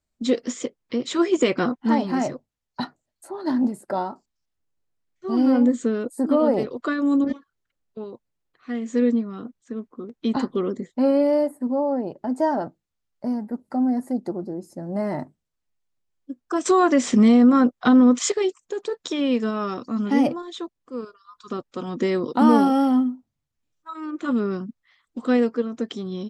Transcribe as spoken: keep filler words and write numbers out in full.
じゅせえ、消費税がはいはい。ないんですよ。あ、そうなんですか。えそうなんでー、す。なので、すごい。お買い物を、はい、するには、すごくいいとあ、ころです。えー、すごい。あ、じゃあ、えー物価も安いってことですよね。がそうですね。まあ、あの、私が行った時が、あの、はい。リーマンショックの後だったので、もう、ああ、一番多分、お買い得の時に